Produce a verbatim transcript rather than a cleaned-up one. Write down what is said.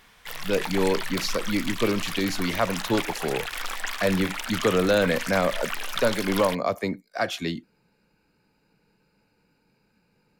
that you're you've you, you've got to introduce or you haven't taught before, and you've you've got to learn it. Now, don't get me wrong. I think actually